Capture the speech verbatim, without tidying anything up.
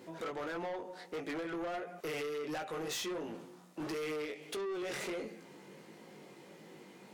Proponemos, en primer lugar, eh, la conexión de todo el eje